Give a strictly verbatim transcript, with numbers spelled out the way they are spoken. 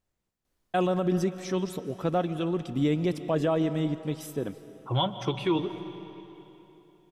Ayarlanabilecek bir şey olursa o kadar güzel olur ki bir yengeç bacağı yemeye gitmek isterim. Tamam, çok iyi olur.